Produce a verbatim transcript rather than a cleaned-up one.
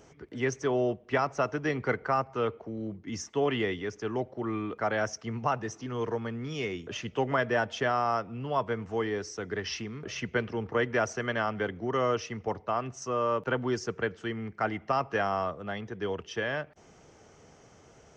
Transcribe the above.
Este o piață atât de încărcată cu istorie, este locul care a schimbat destinul României și tocmai de aceea nu avem voie să greșim și pentru un proiect de asemenea anvergură și importanță trebuie să prețuim calitatea înainte de orice.